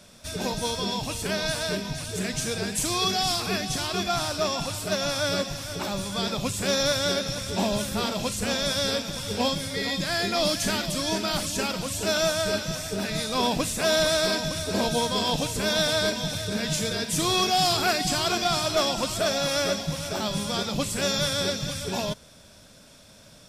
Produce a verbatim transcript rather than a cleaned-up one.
بابا حسین ذکر تو راه کربلا حسین اول حسین آخر حسین امید نوکر تو محشر حسین لیلا حسین بابا حسین ذکر تو راه کربلا حسین اول حسین